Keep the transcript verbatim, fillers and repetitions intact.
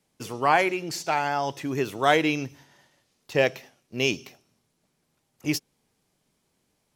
his writing style to his writing technique. He